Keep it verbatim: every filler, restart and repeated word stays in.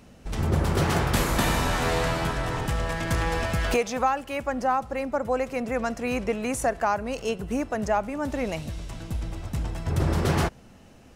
केजरीवाल के पंजाब प्रेम पर बोले केंद्रीय मंत्री, दिल्ली सरकार में एक भी पंजाबी मंत्री नहीं।